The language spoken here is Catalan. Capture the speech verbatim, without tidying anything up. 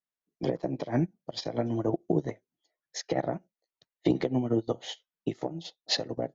Dreta entrant, parcel·la número u D. Esquerra, finca número dos i fons, cel obert